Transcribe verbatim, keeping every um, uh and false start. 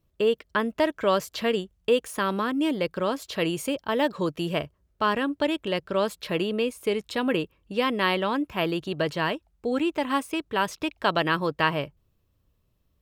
एक अंतर क्रॉस छड़ी एक सामान्य लैक्रोस छड़ी से अलग होती है, पारंपरिक लैक्रोस छड़ी में सिर चमड़े या नायलॉन थैले की बजाय पूरी तरह से प्लास्टिक का बना होता है।